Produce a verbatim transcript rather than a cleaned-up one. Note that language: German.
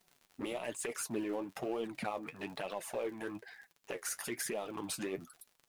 Mehr als sechs Millionen Polen kamen in den darauffolgenden sechs Kriegsjahren ums Leben.